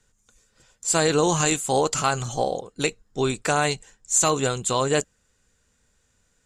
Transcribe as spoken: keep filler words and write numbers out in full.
細佬喺火炭河瀝背街收養左一